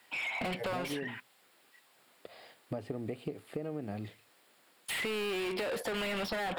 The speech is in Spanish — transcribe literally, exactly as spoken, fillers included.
Entonces va a ser un viaje fenomenal. Sí, yo estoy muy emocionada